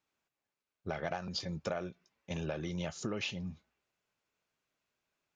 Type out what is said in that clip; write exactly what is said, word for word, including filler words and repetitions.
La Grand Central en la línea Flushing.